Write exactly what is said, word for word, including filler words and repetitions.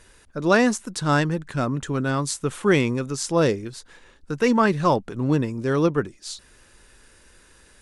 At last the time had come to announce the freeing of the slaves, that they might help in winning their liberties.